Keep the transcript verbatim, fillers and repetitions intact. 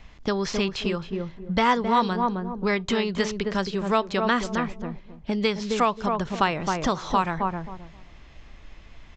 They will say to you, "Bad woman, we're doing this because you've robbed your master." And they stroke up the fire still hotter.